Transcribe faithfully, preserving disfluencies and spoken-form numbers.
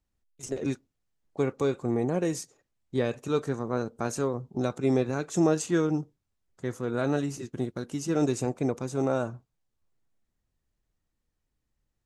el cuerpo de Colmenares y a ver qué es lo que fa- pasó. En la primera exhumación, que fue el análisis principal que hicieron, decían que no pasó nada.